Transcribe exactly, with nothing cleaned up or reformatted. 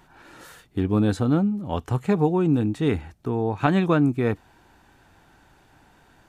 일본에서는 어떻게 보고 있는지 또 한일 관계